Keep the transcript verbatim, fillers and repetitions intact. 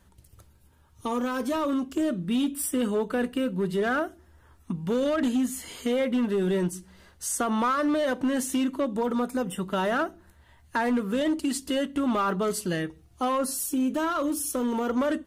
और राजा उनके बीच से होकर के गुजरा। Board his head in reverence, सम्मान में अपने सिर को बोर्ड मतलब झुकाया। And went straight to marble slab, और सीधा उस संगमरमर